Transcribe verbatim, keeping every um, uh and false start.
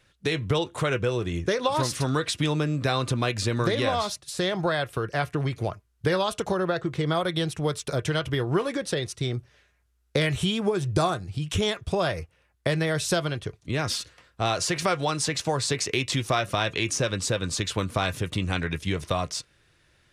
they've built credibility. They lost from, from Rick Spielman down to Mike Zimmer. They yes. lost Sam Bradford after week one. They lost a quarterback who came out against what uh, turned out to be a really good Saints team, and he was done. He can't play, and they are seven and two. Yes. Uh, six five one, six four six, eight two five five, eight seven seven, six one five, fifteen hundred if you have thoughts.